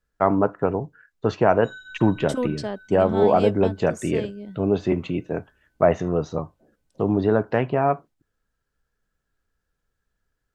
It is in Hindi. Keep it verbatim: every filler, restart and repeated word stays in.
काम मत करो तो उसकी आदत छूट जाती छूट है जाती या है, वो हाँ ये आदत लग बात तो जाती है। सही है। दोनों सेम चीज है, वाइस वर्सा। तो मुझे लगता है कि आप